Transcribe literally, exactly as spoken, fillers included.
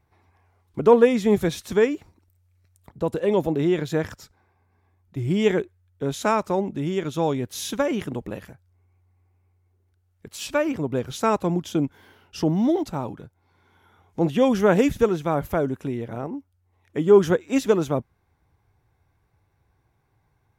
Maar dan lezen we in vers twee dat de engel van de Heere zegt, de Heere, uh, Satan, de Heere zal je het zwijgen opleggen. Het zwijgen opleggen. Satan moet zijn, zijn mond houden. Want Jozua heeft weliswaar vuile kleren aan. En Jozua is weliswaar